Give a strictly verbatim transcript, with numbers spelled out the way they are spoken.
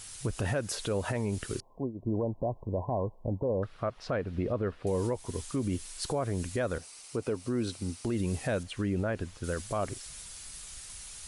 With the head still hanging to his sleeve, he went back to the house, and there caught sight of the other four Rokurokubi squatting together, with their bruised and bleeding heads reunited to their bodies.